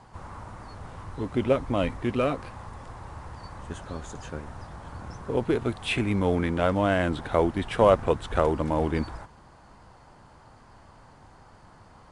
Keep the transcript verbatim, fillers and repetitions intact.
Well, good luck, mate. Good luck. Just past the tree. Got a bit of a chilly morning though. My hands are cold. This tripod's cold I'm holding.